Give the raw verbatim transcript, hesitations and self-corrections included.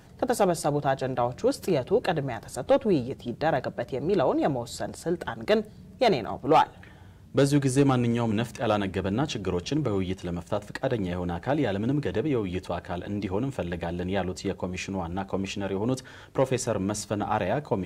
ከተሰበሰቡት አጀንዳዎች ውስጥ የቱ ቀድሚያ ተሰጥቶት ውይይት ይደረግበት የሚለውን የመወሰን ስልጣን ግን የኔ ነው ብሏል። በዚሁ ጊዜ ማንኛውም ነፍጥ ያላነገበና ችግሮችን በውይይት ለመፍታት ፍቃደኛ የሆነ አካል ያለምንም ገደብ የውይይቱ አካል እንዲሆን እንፈልጋለን ያሉት የኮሚሽኑ ዋና ኮሚሽነር የሆኑት ፕሮፌሰር መስፍን አርያ